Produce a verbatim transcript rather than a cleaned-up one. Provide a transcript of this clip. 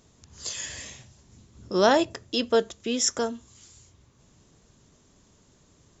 лайк и подписка